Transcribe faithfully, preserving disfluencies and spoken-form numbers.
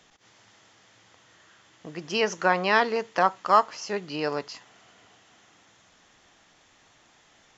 Где сгоняли, так как все делать?